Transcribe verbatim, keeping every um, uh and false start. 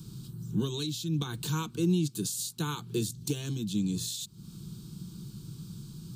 relation by cop, it needs to stop. It's damaging. It's